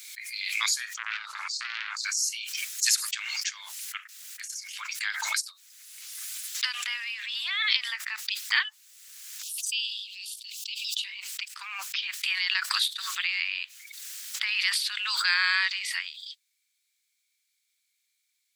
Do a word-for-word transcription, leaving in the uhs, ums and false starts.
Eh, no sé, o sea, sí se escucha mucho esta sinfónica, ¿cómo esto? Donde vivía, en la capital, sí, hay mucha gente como que tiene la costumbre de, de ir a estos lugares ahí.